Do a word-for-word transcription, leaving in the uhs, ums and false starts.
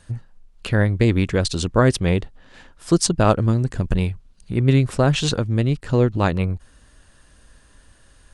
carrying Baby dressed as a bridesmaid, flits about among the company, emitting flashes of many-colored lightning.